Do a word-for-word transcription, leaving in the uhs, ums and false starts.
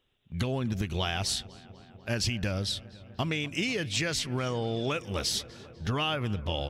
going to the glass as he does. I mean, he is just relentless driving the ball.